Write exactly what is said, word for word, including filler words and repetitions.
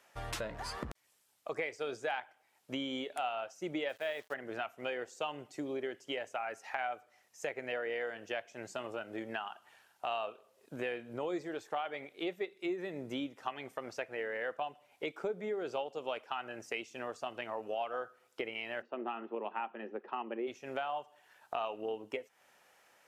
Thanks. Okay, so Zach, the uh, C B F A, for anybody who's not familiar, some two-liter T S Is have secondary air injection, some of them do not. Uh, the noise you're describing, if it is indeed coming from a secondary air pump, it could be a result of like condensation or something, or water getting in there. Sometimes what will happen is the combination valve uh, will get